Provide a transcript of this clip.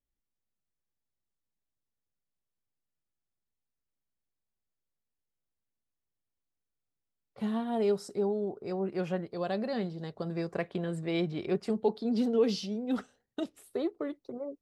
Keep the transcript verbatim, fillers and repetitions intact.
Cara, eu, eu, eu, eu já eu era grande, né? Quando veio o Traquinas Verde, eu tinha um pouquinho de nojinho, não sei por quê.